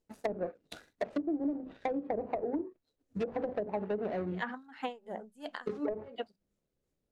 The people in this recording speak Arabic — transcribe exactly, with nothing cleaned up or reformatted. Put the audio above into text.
اتصرف. احساس ان انا مش خايفه اروح اقول، دي حاجه كانت عجباني قوي. دي اهم حاجه، دي اهم بالظبط. حاجه